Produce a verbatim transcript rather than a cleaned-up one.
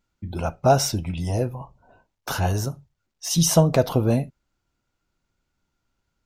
Rue de la Passe du Lièvre, treize, six cent quatre-vingts